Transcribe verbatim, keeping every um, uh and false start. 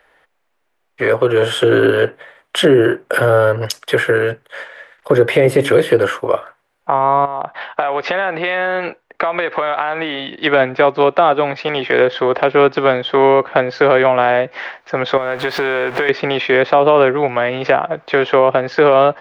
学或者是智，嗯、就是或者偏一些哲学的书吧。啊，哎，我前两天刚被朋友安利一本叫做《大众心理学》的书，他说这本书很适合用来怎么说呢，就是对心理学稍稍的入门一下，就是说很适合